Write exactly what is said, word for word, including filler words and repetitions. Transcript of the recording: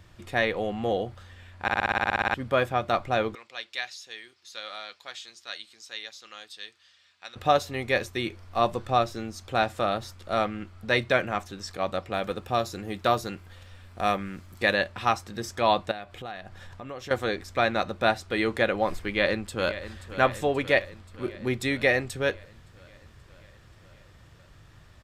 K or more. Uh, we both have that player. We're going to play Guess Who, so uh, questions that you can say yes or no to. And the person who gets the other person's player first, um, they don't have to discard their player, but the person who doesn't um, get it has to discard their player. I'm not sure if I explained that the best, but you'll get it once we get into it. Get into now, it, before we get, it, we, we do get into it.